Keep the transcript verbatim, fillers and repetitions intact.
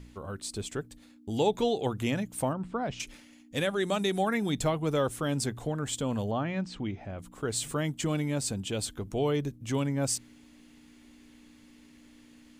Arts District, local, organic, farm fresh. And every Monday morning, we talk with our friends at Cornerstone Alliance. We have Chris Frank joining us and Jessica Boyd joining us.